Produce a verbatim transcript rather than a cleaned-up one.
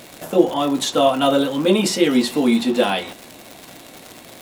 I thought I would start another little mini-series for you today.